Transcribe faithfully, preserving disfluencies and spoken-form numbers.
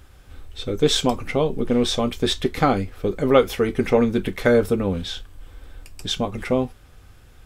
So this smart control we're going to assign to this decay for envelope three, controlling the decay of the noise. This smart control